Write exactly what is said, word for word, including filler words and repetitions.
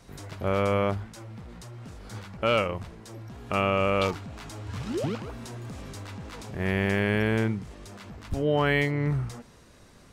Uh. Oh. Uh. And boing.